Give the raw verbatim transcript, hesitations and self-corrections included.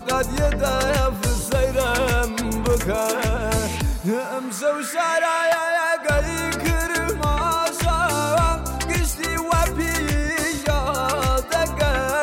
قد يدايا في السيرم بكا امسى وشرايا يا قريكر ما شاء قشتي وبي